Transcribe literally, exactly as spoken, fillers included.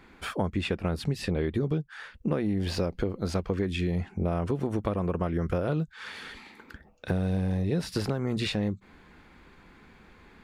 w opisie transmisji na YouTube, no i w zapowiedzi na w w w kropka paranormalium kropka p l. Jest z nami dzisiaj